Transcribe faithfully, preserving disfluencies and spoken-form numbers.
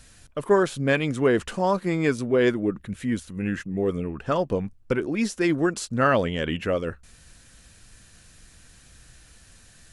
Of course, Manning's way of talking is a way that would confuse the Venusian more than it would help him, but at least they weren't snarling at each other.